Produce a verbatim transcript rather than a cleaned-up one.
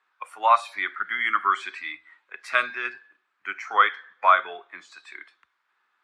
of Philosophy at Purdue University attended Detroit Bible Institute.